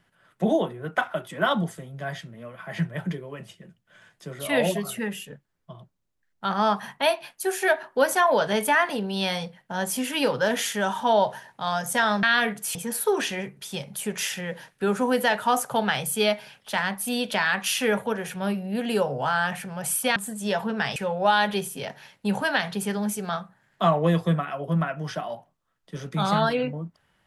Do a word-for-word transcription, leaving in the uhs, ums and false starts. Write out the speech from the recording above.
不过我觉得大绝大部分应该是没有，还是没有这个问题的，就是确实偶尔确实。啊。哦，哎，就是我想我在家里面，呃，其实有的时候，呃，像他请一些速食品去吃，比如说会在 Costco 买一些炸鸡、炸翅或者什么鱼柳啊、什么虾，自己也会买球啊这些。你会买这些东西吗？啊，我也会买，我会买不少，就是冰箱哦，因为里面我